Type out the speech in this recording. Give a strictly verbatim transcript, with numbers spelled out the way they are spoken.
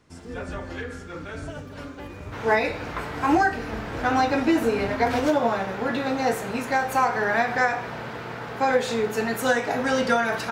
That's how right? I'm working. I'm like, I'm busy, and I've got my little one, and we're doing this, and he's got soccer, and I've got photo shoots, and it's like, I really don't have time.